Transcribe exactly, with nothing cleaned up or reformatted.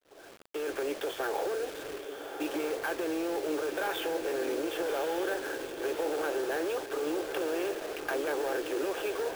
el proyecto Sanjones, y que ha tenido un retraso en el inicio de la obra de poco más de un año, producto de hallazgos arqueológicos